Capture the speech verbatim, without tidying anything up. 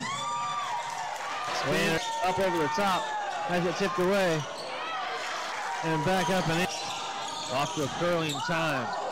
Swainer up over the top, has it tipped away, and back up and in. Off to a curling time.